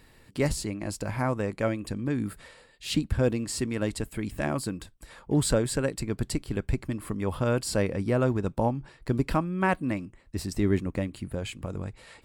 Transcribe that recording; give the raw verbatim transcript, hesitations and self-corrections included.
guessing as to how they're going to move. Sheep Herding Simulator three thousand. Also, selecting a particular Pikmin from your herd, say a yellow with a bomb, can become maddening. This is the original GameCube version, by the way.